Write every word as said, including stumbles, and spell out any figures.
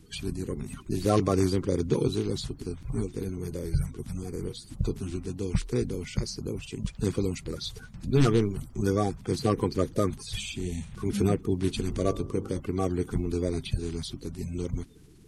și din România. Deci de Alba, de exemplu, are douăzeci la sută, altele nu mai dau exemplu, că nu are rost, tot în jur de douăzeci și trei, douăzeci și șase, douăzeci și cinci, noi fă unsprezece la sută. Noi avem undeva personal contractant și funcționari publici în aparatul propriu a primarului, cam undeva la cincizeci la sută din normă.